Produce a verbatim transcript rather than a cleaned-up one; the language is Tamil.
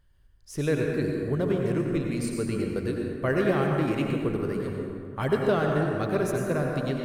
சிலருக்கு உணவை நெருப்பில் வீசுவது என்பது பழைய ஆண்டு எரிக்கப்படுவதையும் அடுத்த ஆண்டு மகர சங்கராந்தியில்